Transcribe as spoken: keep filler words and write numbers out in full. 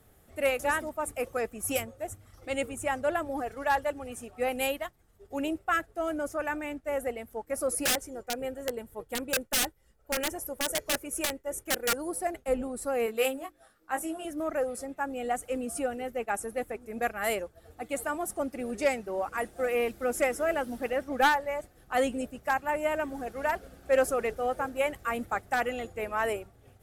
Entregan estufas ecoeficientes, beneficiando a la mujer rural del municipio de Neira. Un impacto no solamente desde el enfoque social, sino también desde el enfoque ambiental, con las estufas ecoeficientes que reducen el uso de leña, asimismo reducen también las emisiones de gases de efecto invernadero. Aquí estamos contribuyendo al el proceso de las mujeres rurales, a dignificar la vida de la mujer rural, pero sobre todo también a impactar en el tema de